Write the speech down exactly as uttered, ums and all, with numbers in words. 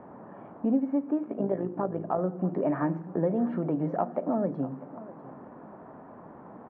Universities in the Republic are looking to enhance learning through the use of technology.